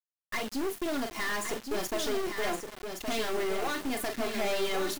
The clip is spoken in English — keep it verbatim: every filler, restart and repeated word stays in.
I do feel in the past, you know, especially, you know, depending on where you're walking, it's like, okay, you know,